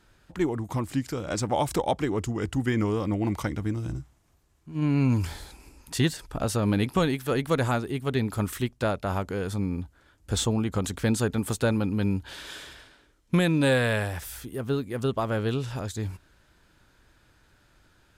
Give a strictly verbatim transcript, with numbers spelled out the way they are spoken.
Oplever du konflikter? Altså, hvor ofte oplever du, at du vil noget, og nogen omkring dig vil noget andet? Mm, tit. Altså, men ikke, på, ikke, ikke, hvor det har, ikke hvor det er en konflikt, der, der har sådan personlige konsekvenser i den forstand, men, men, men øh, jeg, ved, jeg ved bare, hvad jeg vil. Altså.